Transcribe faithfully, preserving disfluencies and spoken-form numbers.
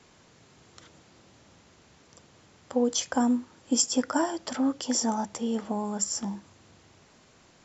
пучком истекают руки золотые волосы